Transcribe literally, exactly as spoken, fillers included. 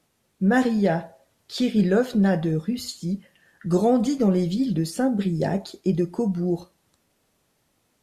Maria Kirillovna de Russie grandit dans les villes de Saint-Briac et de Cobourg.